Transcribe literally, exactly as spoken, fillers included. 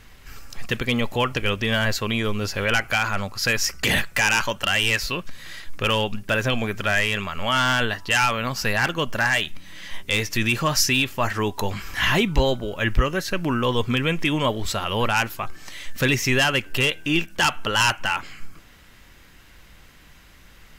este pequeño corte que no tiene nada de sonido, donde se ve la caja. No sé si qué carajo trae eso, pero parece como que trae el manual, las llaves, no sé, algo trae esto. Y dijo así Farruko: ay bobo, el brother se burló, dos mil veintiuno, abusador, alfa, felicidades, que irta plata.